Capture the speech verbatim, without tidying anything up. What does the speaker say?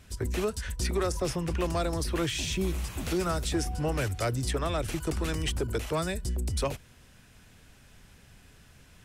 respectivă. Sigur, asta se întâmplă în mare măsură și în acest moment. Adițional ar fi că punem niște betoane sau